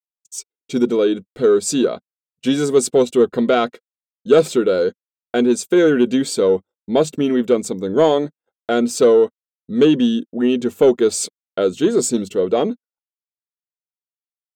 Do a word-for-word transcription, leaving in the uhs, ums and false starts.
to the delayed parousia. Jesus was supposed to have come back yesterday, and his failure to do so must mean we've done something wrong, and so maybe we need to focus, as Jesus seems to have done,